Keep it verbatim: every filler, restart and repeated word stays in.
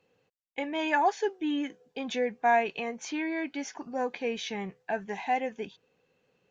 It may also be injured by anterior dislocation of the head of the